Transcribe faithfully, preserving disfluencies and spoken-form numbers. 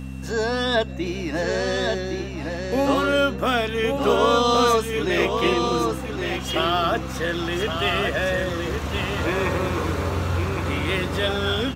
जाती है और भर दोस्त लेकिन साथ चलते हैं ये जल